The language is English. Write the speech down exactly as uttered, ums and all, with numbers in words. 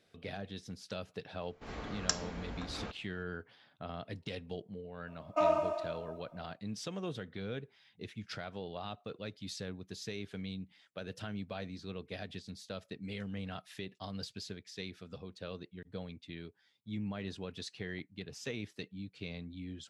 gadgets and stuff that help, you know, maybe secure uh, a deadbolt more in a, in a hotel or whatnot. And some of those are good if you travel a lot. But like you said, with the safe, I mean, by the time you buy these little gadgets and stuff that may or may not fit on the specific safe of the hotel that you're going to, you might as well just carry, get a safe that you can use